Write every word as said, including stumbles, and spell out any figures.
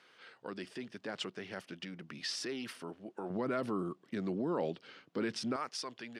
or they think that that's what they have to do to be safe or or whatever in the world, but it's not something